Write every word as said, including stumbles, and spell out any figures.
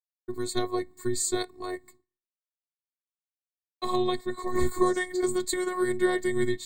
servers have like preset like oh like record recordings as the two of them are interacting with each